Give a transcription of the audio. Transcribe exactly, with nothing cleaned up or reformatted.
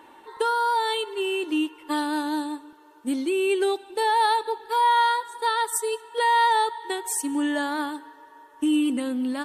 ito ay nilikha, nililok na mukha sa siklab nagsimula, tinangla.